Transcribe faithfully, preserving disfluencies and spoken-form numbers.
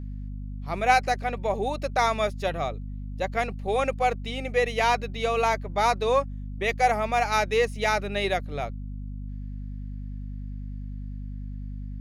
हमरा तखन बहुत तामस चढ़ल जखन फोन पर तीन बेर याद दियौलाक बादो बेकर हमर आदेश याद नहि रखलक।